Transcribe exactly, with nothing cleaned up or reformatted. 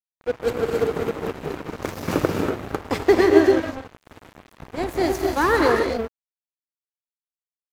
This is fun.